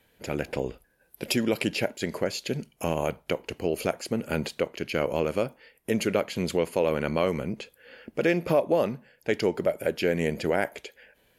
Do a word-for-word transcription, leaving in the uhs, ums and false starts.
a little. The two lucky chaps in question are Doctor Paul Flaxman and Doctor Joe Oliver. Introductions will follow in a moment. But in part one, they talk about their journey into ACT